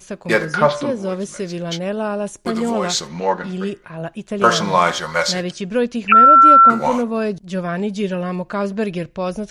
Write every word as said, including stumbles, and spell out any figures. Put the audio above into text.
Questa kompozicija zove se Villanella alla Spagnola ili alla Italiana. Najveći broj tih melodija komponovao je Giovanni Girolamo Kausberger, poznat